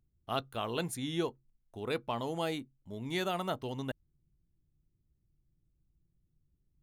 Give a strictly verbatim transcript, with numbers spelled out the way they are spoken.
ആ കള്ളൻ സി.ഇ.ഒ. കുറെ പണവുമായി മുങ്ങിയതാണെന്നാ തോന്നുന്നേ.